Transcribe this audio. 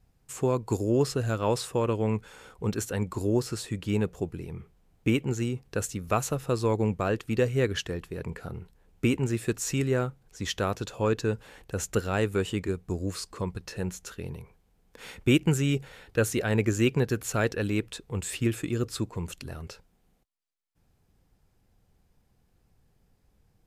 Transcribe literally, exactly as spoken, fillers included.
vor große Herausforderungen und ist ein großes Hygieneproblem. Beten Sie, dass die Wasserversorgung bald wiederhergestellt werden kann. Beten Sie für Celia, sie startet heute das dreiwöchige Berufskompetenztraining. Beten Sie, dass sie eine gesegnete Zeit erlebt und viel für ihre Zukunft lernt.